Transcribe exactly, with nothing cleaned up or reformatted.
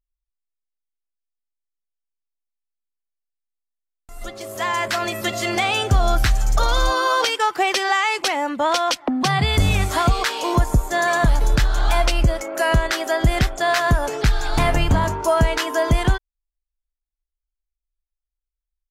Switching sides, only switching angles. Ooh, we go crazy like Rambo. What it is, ho, what's up? Every good girl needs a little thug. Every black boy needs a little.